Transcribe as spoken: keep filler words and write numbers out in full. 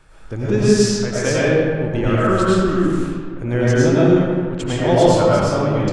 Then this, I say, will be our first proof, and there is another which may also have some